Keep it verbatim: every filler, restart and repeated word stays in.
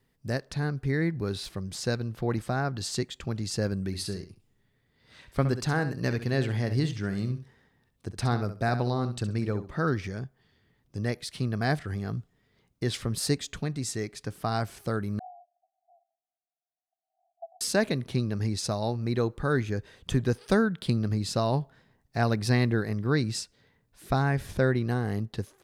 That time period was from seven forty-five to six twenty-seven B C. From the time that Nebuchadnezzar had his dream, the time of Babylon to Medo-Persia, the next kingdom after him, is from six twenty-six to five thirty-nine. The second kingdom he saw, Medo-Persia, to the third kingdom he saw, Alexander and Greece, five thirty-nine to